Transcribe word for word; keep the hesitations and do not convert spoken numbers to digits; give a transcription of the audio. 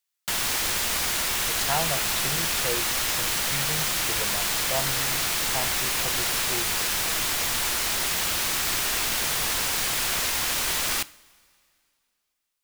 The Town of Chiniquy sends students to the Montgomery County Public School System.